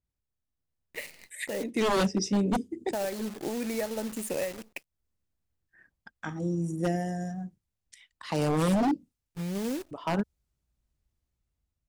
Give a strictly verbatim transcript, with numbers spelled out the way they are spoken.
انتي ما غششيني. طيب قولي يلا انتي سؤالك. عايزة حيوان مم. بحرف